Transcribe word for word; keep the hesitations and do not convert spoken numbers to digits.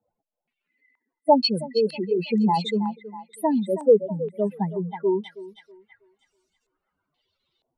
在整个职业生涯中，萨尔的作品都反映出